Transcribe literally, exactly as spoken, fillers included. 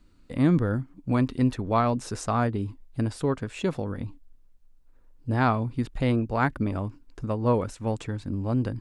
Amber went into wild society in a sort of chivalry. Now he's paying blackmail to the lowest vultures in London.